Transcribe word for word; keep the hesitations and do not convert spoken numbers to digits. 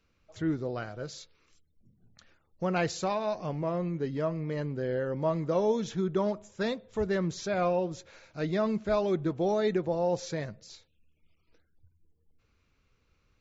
through the lattice, when I saw among the young men there, among those who don't think for themselves, a young fellow devoid of all sense.